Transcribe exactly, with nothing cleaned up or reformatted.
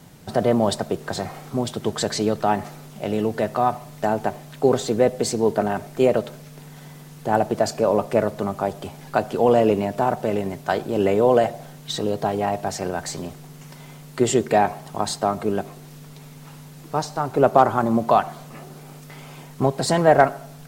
Demoista pikkasen muistutukseksi jotain, eli lukekaa täältä kurssin web-sivulta nämä tiedot. Täällä pitäisikin olla kerrottuna kaikki, kaikki oleellinen ja tarpeellinen, tai ellei ole, jos oli jotain jää epäselväksi, niin kysykää, vastaan kyllä, vastaan kyllä parhaani mukaan. Mutta sen verran